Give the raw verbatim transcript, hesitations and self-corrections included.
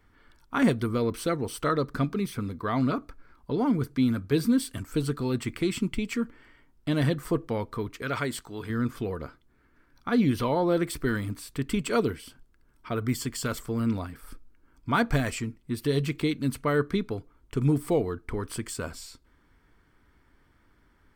I have developed several startup companies from the ground up, along with being a business and physical education teacher and a head football coach at a high school here in Florida. I use all that experience to teach others how to be successful in life. My passion is to educate and inspire people to move forward towards success.